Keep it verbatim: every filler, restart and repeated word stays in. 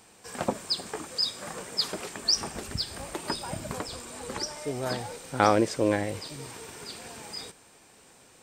Sungai. Oh, ini sungai.